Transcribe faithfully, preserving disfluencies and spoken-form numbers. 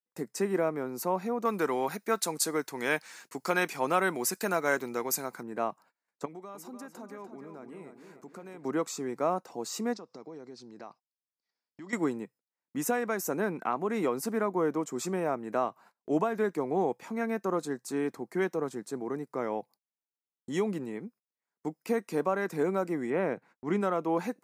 대책이라면서 해오던 대로 햇볕 정책을 통해 북한의 변화를 모색해 나가야 된다고 생각합니다. 정부가 선제 타격 운운하니 북한의 무력 시위가 더 심해졌다고 여겨집니다. 육이구이 님, 미사일 발사는 아무리 연습이라고 해도 조심해야 합니다. 오발될 경우 평양에 떨어질지 도쿄에 떨어질지 모르니까요. 이용기님, 북핵 개발에 대응하기 위해 우리나라도 핵